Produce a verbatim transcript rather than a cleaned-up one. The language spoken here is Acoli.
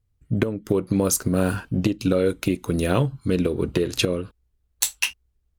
dong pud mosque ma dit loyo ki kunyao me lobo del col.